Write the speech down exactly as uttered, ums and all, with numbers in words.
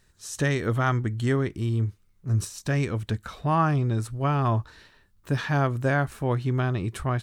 state of ambiguity and state of decline as well, to have therefore humanity try